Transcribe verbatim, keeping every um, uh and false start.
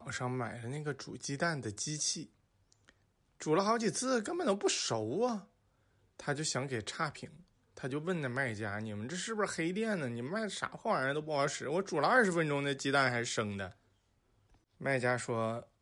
网上买了那个煮鸡蛋的机器，煮了好几次根本都不熟啊，他就想给差评，他就问那卖家，你们这是不是黑店呢？你们卖啥破玩意儿都不好使，我煮了二十分钟的鸡蛋还是生的。卖家说，